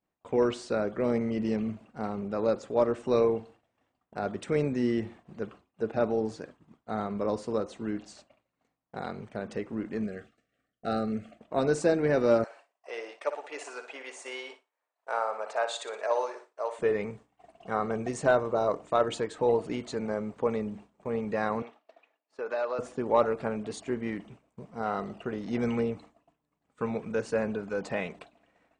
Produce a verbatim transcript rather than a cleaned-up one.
coarse uh, growing medium um, that lets water flow uh, between the, the, the pebbles, um, but also lets roots um, kind of take root in there. Um, on this end we have a, a couple pieces of P V C um, attached to an L, L fitting, um, and these have about five or six holes each in them pointing, pointing down, so that lets the water kind of distribute um, pretty evenly from this end of the tank.